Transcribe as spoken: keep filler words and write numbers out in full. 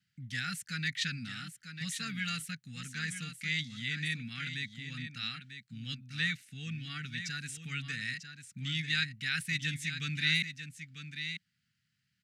gas connection ಹೊಸ ವಿಳಾಸಕ್ಕೆ ವರ್ಗಾಯಿಸೋಕೆ ಏನೇನ್ ಮಾಡ್ಬೇಕು ಅಂತ ಮೊದ್ಲೇ ಫೋನ್ ಮಾಡಿ ವಿಚಾರಿಸ್ಕೊಳ್ದೆ ನೀವ್ಯಾಕ್ ಗ್ಯಾಸ್ ಏಜೆನ್ಸಿಗೆ ಬಂದ್ರಿ ಏಜೆನ್ಸಿಗೆ ಬಂದ್ರಿ